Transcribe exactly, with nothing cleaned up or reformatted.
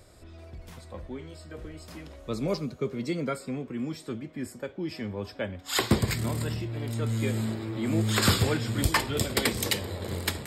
Спокойнее себя повести. Возможно, такое поведение даст ему преимущество в битве с атакующими волчками. Но с защитными все-таки ему больше преимущество дает агрессия.